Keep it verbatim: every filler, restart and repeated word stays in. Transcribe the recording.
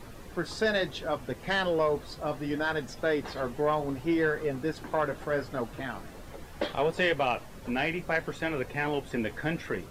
percentage of the cantaloupes of the United States are grown here in this part of Fresno County? I would say about ninety-five percent of the cantaloupes in the country